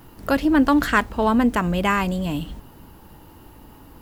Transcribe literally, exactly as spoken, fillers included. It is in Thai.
ก็ที่มันต้องคัดเพราะว่ามันจำไม่ได้นี่ไง